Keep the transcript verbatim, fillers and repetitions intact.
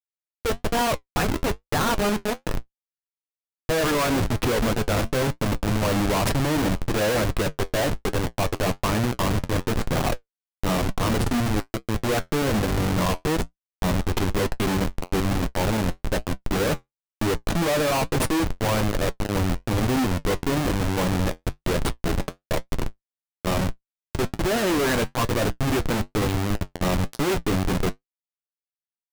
Well, I did a job on it. Hey everyone, this is Joe Montedante from N Y U Wasserman, and today on Get the Best, we're going to talk about finding on-campus jobs. Um, I'm a senior director in the main office, um, which is located in the home in the second floor. We have two other offices, one at in Camden in Brooklyn, and then one in the um, so today we're going to talk about a few different things, um, three things in particular.